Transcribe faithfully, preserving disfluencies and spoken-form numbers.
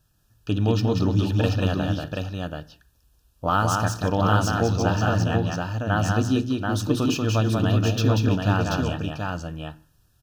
keď možno druhých prehliadať, prehliadať. Láska, ktorou nás Boh zahrania, nás vedie k uskutočňovaniu najväčšieho prikázania.